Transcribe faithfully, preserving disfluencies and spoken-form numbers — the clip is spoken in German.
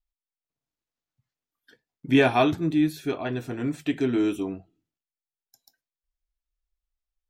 Wir halten dies für eine vernünftige Lösung.